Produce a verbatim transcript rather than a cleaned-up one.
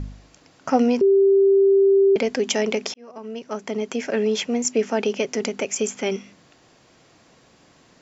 Commuters either to join the queue or make alternative arrangements before they get to the taxi stand.